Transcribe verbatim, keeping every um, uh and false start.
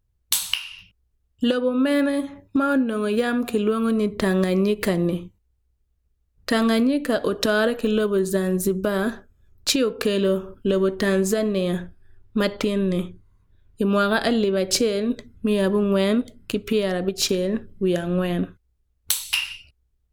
Lobo mene ma onongo yam kilwongo ni Tanganyika-ni. Tanganyika otore ki lobo Zanzibar ci okelo lobo Tanzania matin-ni i mwaka alip acel mia abungwen ki pyera abicel wi angwen.